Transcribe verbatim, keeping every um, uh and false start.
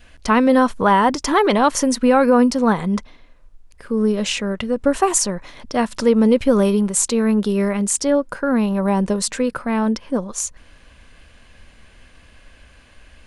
Time enough, lad, time enough, since we are going to land," coolly assured the professor, deftly manipulating the steering gear and still currying around those tree-crowned hills.